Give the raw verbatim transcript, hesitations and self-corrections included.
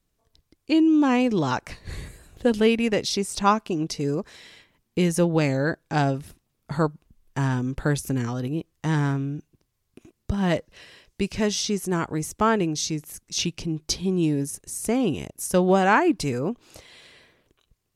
In my luck, the lady that she's talking to is aware of her um, personality, um, but because she's not responding, she's she continues saying it. So what I do